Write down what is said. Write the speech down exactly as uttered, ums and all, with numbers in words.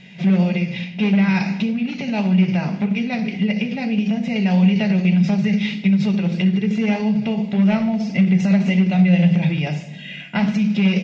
Flores, que la que militen la boleta, porque es la, la, es la militancia de la boleta lo que nos hace que nosotros el trece de agosto podamos empezar a hacer el cambio de nuestras vidas. Así que